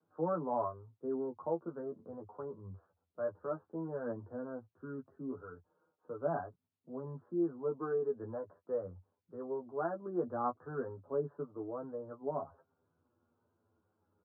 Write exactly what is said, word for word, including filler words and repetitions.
Before long, they will cultivate an acquaintance by thrusting their antenna through to her, so that, when she is liberated the next day, they will gladly adopt her in place of the one they have lost.